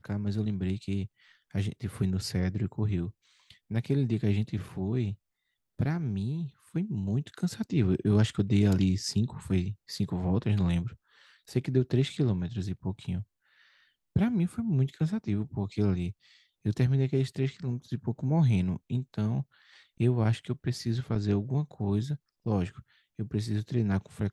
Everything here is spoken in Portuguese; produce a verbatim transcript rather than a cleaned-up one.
cá, mas eu lembrei que a gente foi no Cedro e correu. Naquele dia que a gente foi, pra mim, foi muito cansativo. Eu acho que eu dei ali cinco, foi cinco voltas, não lembro. Sei que deu três quilômetros e pouquinho. Pra mim foi muito cansativo, pô, aquilo ali. Eu terminei aqueles três quilômetros e pouco morrendo. Então, eu acho que eu preciso fazer alguma coisa. Lógico, eu preciso treinar com, fre-